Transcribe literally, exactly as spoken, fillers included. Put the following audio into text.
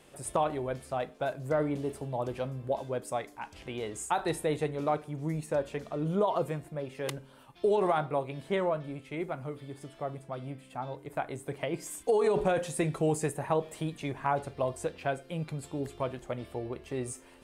to start your website, but very little knowledge on what a website actually is. At this stage, then you're likely researching a lot of information all around blogging here on YouTube, and hopefully you're subscribing to my YouTube channel if that is the case. Or you're purchasing courses to help teach you how to blog, such as Income School's Project twenty-four, which is